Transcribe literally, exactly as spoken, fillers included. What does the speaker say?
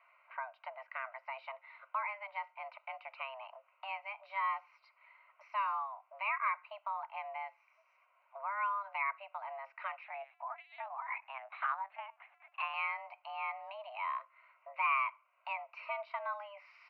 approach to this conversation, or is it just ent- entertaining? Is it just, so there are people in this world, there are people in this country for sure, in politics and in media, that intentionally